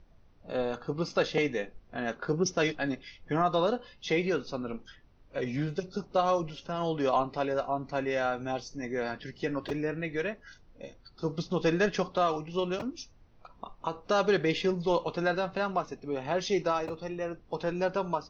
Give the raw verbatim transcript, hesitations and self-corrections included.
e, Kıbrıs'ta şeydi. Yani Kıbrıs'ta hani Yunan adaları şey diyordu sanırım. e, yüzde kırk daha ucuz falan oluyor Antalya'da Antalya, Mersin'e göre. Yani Türkiye'nin otellerine göre e, Kıbrıs'ın otelleri çok daha ucuz oluyormuş. Hatta böyle beş yıldızlı otellerden falan bahsetti. Böyle her şey dahil oteller otellerden bahsetti.